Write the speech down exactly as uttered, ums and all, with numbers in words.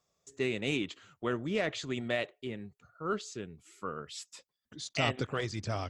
day and age where we actually met in person first. Stop and, the crazy talk.